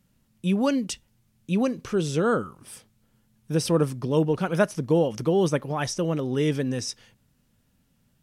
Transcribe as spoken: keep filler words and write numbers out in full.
you wouldn't you wouldn't preserve the sort of global, if that's the goal. If the goal is like, well, I still want to live in this